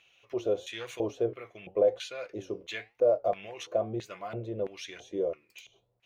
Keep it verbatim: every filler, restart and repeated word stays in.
La possessió fou sempre complexa i subjecta a molts canvis de mans i negociacions.